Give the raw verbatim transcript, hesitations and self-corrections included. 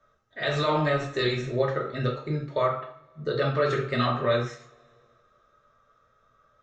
As long as there is water in the cooking pot, the temperature cannot rise.